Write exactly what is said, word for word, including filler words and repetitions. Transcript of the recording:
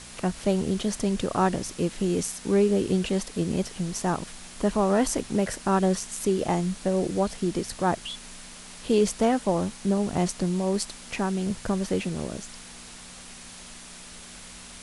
a thing interesting to others if he is really interested in it himself. The thoracic makes others see and feel what he describes. He is therefore known as the most charming conversationalist.